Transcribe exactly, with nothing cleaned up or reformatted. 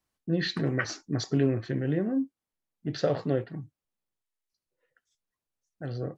nicht nur mas maskulin und feminin, gibt es auch Neutrum. Also